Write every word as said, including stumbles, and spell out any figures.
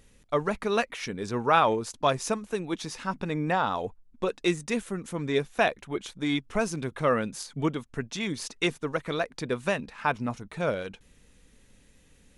A recollection is aroused by something which is happening now, but is different from the effect which the present occurrence would have produced if the recollected event had not occurred.